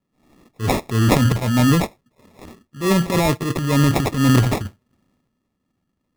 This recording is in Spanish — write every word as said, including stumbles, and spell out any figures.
este, Vicente Fernández, deben ser altos y ya no existen nombres así.